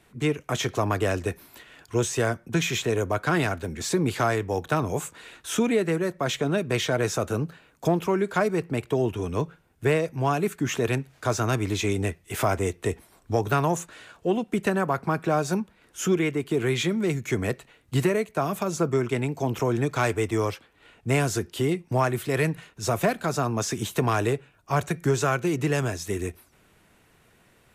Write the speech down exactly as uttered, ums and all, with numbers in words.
bir açıklama geldi. Rusya Dışişleri Bakan Yardımcısı Mikhail Bogdanov, Suriye Devlet Başkanı Beşar Esad'ın kontrolü kaybetmekte olduğunu ve muhalif güçlerin kazanabileceğini ifade etti. Bogdanov, olup bitene bakmak lazım, Suriye'deki rejim ve hükümet giderek daha fazla bölgenin kontrolünü kaybediyor. Ne yazık ki muhaliflerin zafer kazanması ihtimali artık göz ardı edilemez dedi.